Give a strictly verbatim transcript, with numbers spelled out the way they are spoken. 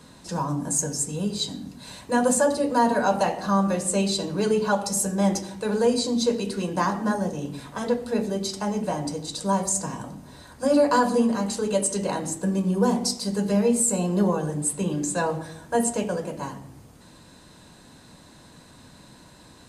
Strong association. Now, the subject matter of that conversation really helped to cement the relationship between that melody and a privileged and advantaged lifestyle. Later, Aveline actually gets to dance the minuet to the very same New Orleans theme, so let's take a look at that.